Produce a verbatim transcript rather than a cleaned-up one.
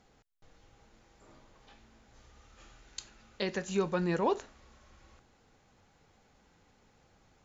этот ебаный рот